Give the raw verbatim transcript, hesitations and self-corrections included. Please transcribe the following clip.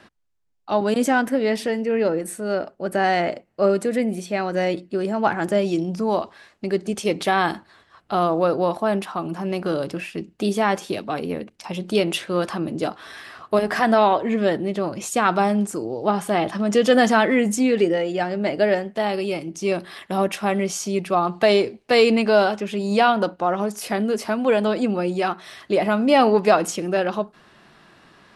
哦，我印象特别深，就是有一次我在，呃，就这几天我在有一天晚上在银座那个地铁站，呃，我我换乘它那个就是地下铁吧，也还是电车，他们叫，我就看到日本那种下班族，哇塞，他们就真的像日剧里的一样，就每个人戴个眼镜，然后穿着西装，背背那个就是一样的包，然后全都全部人都一模一样，脸上面无表情的，然后